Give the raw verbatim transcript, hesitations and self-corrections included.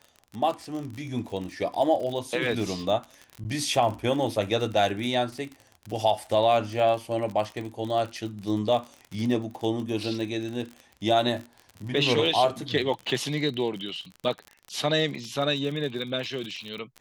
Maksimum bir gün konuşuyor. Ama olası evet. bir durumda biz şampiyon olsak ya da derbiyi yensek bu haftalarca sonra başka bir konu açıldığında yine bu konu göz önüne gelinir. Yani bilmiyorum şöyle, artık. Ke- yok kesinlikle doğru diyorsun. Bak sana sana yemin ederim ben şöyle düşünüyorum.